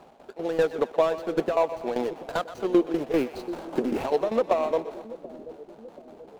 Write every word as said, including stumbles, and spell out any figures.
only as it applies to the golf swing. It absolutely hates to be held on the bottom,